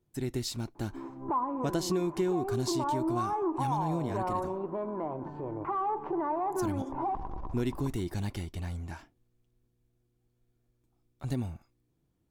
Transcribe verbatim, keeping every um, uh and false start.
連れてしまった私の請け負う悲しい記憶は山のようにあるけれど、それも乗り越えていかなきゃいけないんだ。でも